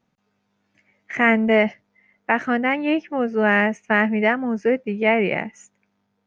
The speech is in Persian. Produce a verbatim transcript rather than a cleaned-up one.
خنده، و خواندن یک موضوع است، فهمیدن موضوع دیگری است.